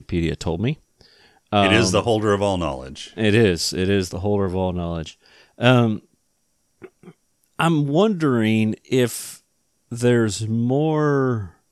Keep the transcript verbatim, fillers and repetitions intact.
Wikipedia told me. Um, it is the holder of all knowledge. It is. It is the holder of all knowledge. Um, I'm wondering if there's more